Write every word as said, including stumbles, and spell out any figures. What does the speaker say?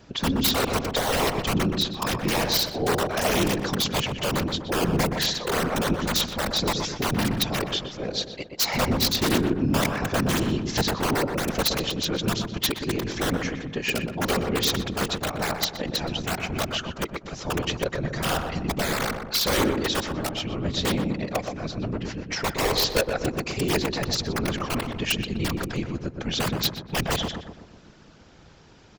So you have a diet dominant I P S or a constipation dominant or a mixed or an unclassified, so there's four main types of this. It tends to not have any physical manifestation, so it's not a particularly inflammatory condition, although there is some debate about that in terms of the actual microscopic pathology that can occur in the bowel. So it's often relapsing remitting, it often has a number of different triggers, but I think the key is it tends to be one of those chronic conditions in younger people that present in patients.